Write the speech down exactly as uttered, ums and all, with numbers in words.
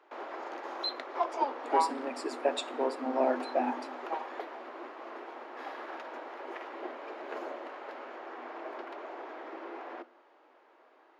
Person mixes vegetables in a large vat.